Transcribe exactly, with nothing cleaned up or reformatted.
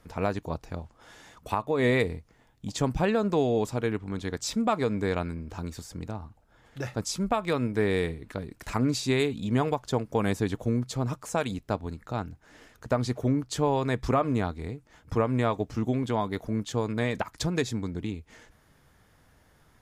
달라질 것 같아요. 과거에 이천팔 년도 사례를 보면 저희가 친박연대라는 당이 있었습니다. 네. 그러니까 친박연대, 그러니까 당시에 이명박 정권에서 이제 공천 학살이 있다 보니까 그 당시 공천에 불합리하게, 불합리하고 불공정하게 공천에 낙천되신 분들이